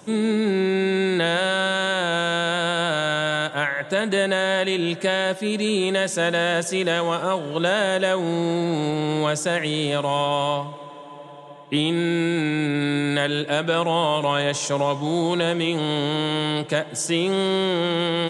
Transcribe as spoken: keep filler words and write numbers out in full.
إنا أعتدنا للكافرين سلاسل وأغلالا وسعيرا إن الأبرار يشربون من كأس